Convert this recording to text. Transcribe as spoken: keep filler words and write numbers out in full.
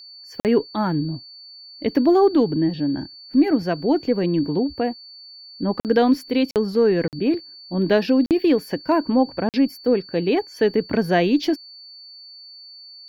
свою Анну. Это была удобная жена, в меру заботливая, не глупая. Но когда он встретил Зою Эрбель, он даже удивился, как мог прожить столько лет с этой прозаической.